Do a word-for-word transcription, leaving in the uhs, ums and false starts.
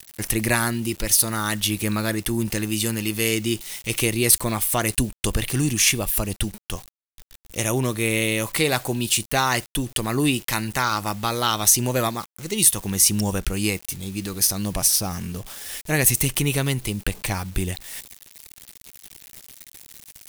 altri grandi personaggi che magari tu in televisione li vedi e che riescono a fare tutto, perché lui riusciva a fare tutto. Era uno che, ok, la comicità e tutto, ma lui cantava, ballava, si muoveva. Ma avete visto come si muove Proietti nei video che stanno passando? Ragazzi, è tecnicamente impeccabile.